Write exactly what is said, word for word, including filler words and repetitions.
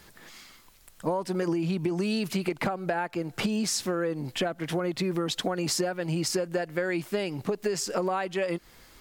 Ultimately, he believed he could come back in peace, for in chapter twenty-two, verse twenty-seven, he said that very thing. Put this Elijah in